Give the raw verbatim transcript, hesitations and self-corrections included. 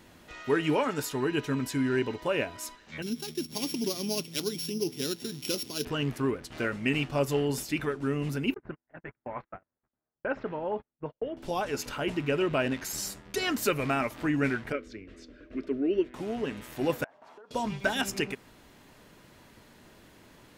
Where you are in the story determines who you're able to play as, and in fact it's possible to unlock every single character just by playing through it. There are mini puzzles, secret rooms, and even some epic boss battles. Best of all, the whole plot is tied together by an extensive amount of pre-rendered cutscenes, with the rule of cool in full effect. They're bombastic